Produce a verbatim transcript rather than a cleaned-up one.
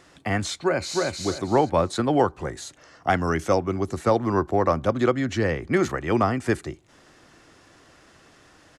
and stress, stress with the robots in the workplace. I'm Murray Feldman with the Feldman Report on W W J News Radio nine fifty.